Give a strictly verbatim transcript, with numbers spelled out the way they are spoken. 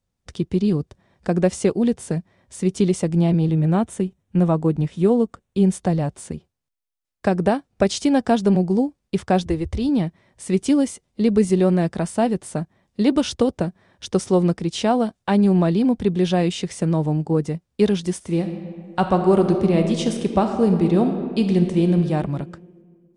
Короткий период, когда все улицы светились огнями иллюминаций, новогодних елок и инсталляций. Когда почти на каждом углу и в каждой витрине светилась либо зеленая красавица, либо что-то, что словно кричало о неумолимо приближающихся Новом Годе и Рождестве, а по городу периодически пахло имбирем и глинтвейном ярмарок.